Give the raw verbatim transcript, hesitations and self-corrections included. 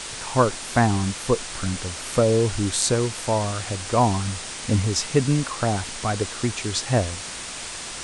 The cart found footprint of foe who so far had gone in his hidden craft by the creature's head.